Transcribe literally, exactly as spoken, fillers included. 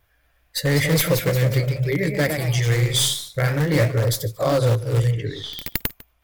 Solutions for preventing periodic back injuries primarily address the cause of those injuries.